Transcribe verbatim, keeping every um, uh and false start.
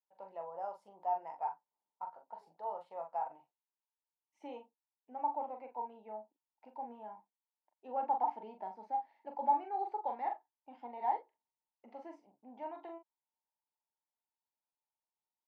elaborados sin carne acá. Acá casi todo lleva carne. Sí, no me acuerdo qué comí yo. ¿Qué comía? Igual papas fritas, o sea, como a mí me gusta comer, en general, entonces yo no tengo